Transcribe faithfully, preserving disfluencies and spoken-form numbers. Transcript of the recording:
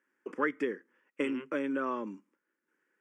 right there. And, mm-hmm. and um,